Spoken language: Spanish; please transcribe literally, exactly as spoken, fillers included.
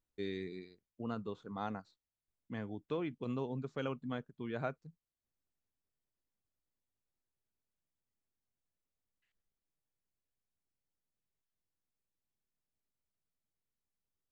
eh, unas dos semanas. Me gustó. ¿Y cuándo, dónde fue la última vez que tú viajaste?